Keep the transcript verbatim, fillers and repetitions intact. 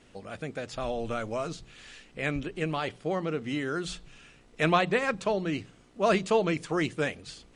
I think that's how old I was, and in my formative years. And my dad told me, well, he told me three things.